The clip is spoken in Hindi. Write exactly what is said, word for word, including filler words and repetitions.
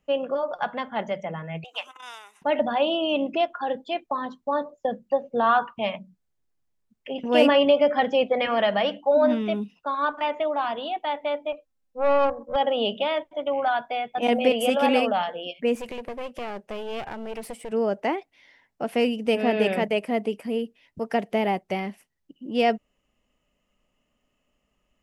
इनको अपना खर्चा चलाना है, ठीक है। बट भाई इनके खर्चे पांच पांच दस दस लाख हैं। इसके वही। महीने के खर्चे इतने हो रहे हैं भाई, कौन से हम्म। कहाँ पैसे उड़ा रही है, पैसे ऐसे वो कर रही है क्या, ऐसे जो उड़ाते हैं सच यार में रियल वाला बेसिकली उड़ा रही है। बेसिकली पता है क्या होता है, ये अमीरों से शुरू होता है और फिर देखा देखा हम्म। देखा दिखाई वो करते रहते हैं ये अब।